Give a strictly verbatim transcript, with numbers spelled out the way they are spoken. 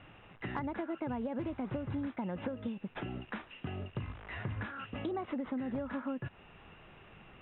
あなた方は破れた臓器以下の造形物。今すぐその両方を